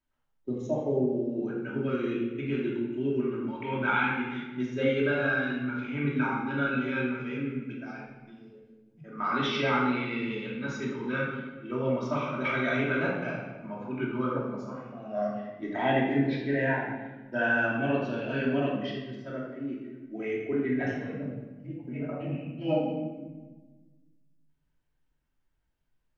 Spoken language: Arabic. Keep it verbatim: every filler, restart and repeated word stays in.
تنصحه إن هو يتجه لدكتور، وإن الموضوع ده عادي، مش زي بقى المفاهيم اللي عندنا اللي هي المفاهيم بتاعت، معلش يعني، الناس القدام، اللي هو مصحة دي حاجة عيبة. لأ، المفروض إن هو يروح مصحة يتعالج. إيه المشكلة يعني؟ ده مرض زي أي مرض، مش أنت السبب فيه، وكل الناس تقريبا بتجيله.